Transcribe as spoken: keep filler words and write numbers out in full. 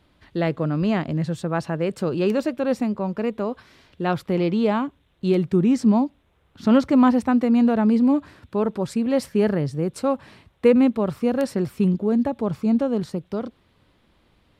La economía, en eso se basa de hecho. Y hay dos sectores en concreto, la hostelería y el turismo, son los que más están temiendo ahora mismo por posibles cierres. De hecho, teme por cierres el cincuenta por ciento del sector